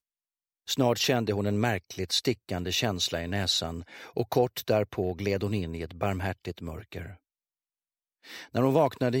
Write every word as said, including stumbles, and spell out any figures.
Snart kände hon en märkligt stickande känsla i näsan och kort därpå gled hon in i ett barmhärtigt mörker. När hon vaknade